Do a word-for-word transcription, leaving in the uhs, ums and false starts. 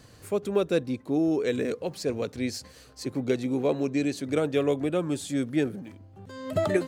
Fatoumata Diko, elle est observatrice. Sekou Gadjigo va modérer ce grand dialogue. Mesdames, Messieurs, bienvenue. Le